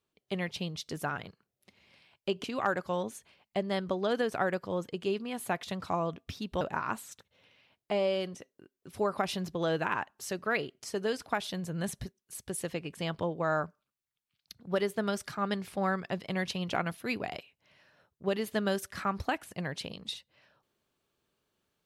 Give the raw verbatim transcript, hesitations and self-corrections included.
interchange design. A Q articles, and then below those articles, it gave me a section called People Asked, and four questions below that. So great. So those questions in this p- specific example were, what is the most common form of interchange on a freeway? What is the most complex interchange?